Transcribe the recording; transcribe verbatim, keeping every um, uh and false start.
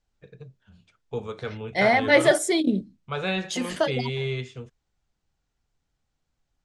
O povo que é muita É, mas raiva. assim, Mas é te comer um falar, peixe, um